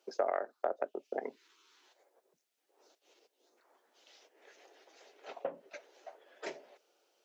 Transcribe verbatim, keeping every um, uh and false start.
are, that type of thing.